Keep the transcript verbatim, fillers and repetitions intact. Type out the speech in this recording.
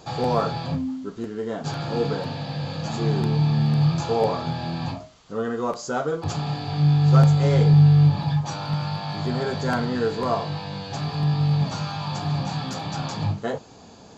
four. Repeat it again. Open. Two, four. Then we're going to go up seven. So that's A. You can hit it down here as well. Okay.